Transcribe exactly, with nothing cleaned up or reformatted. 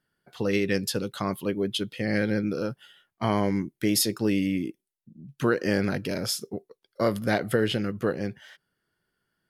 played into the conflict with Japan and the um, basically Britain, I guess, of that version of Britain.